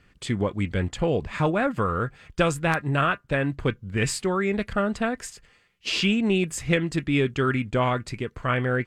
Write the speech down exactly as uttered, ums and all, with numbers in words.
to what we'd been told. However, does that not then put this story into context? She needs him to be a dirty dog to get primary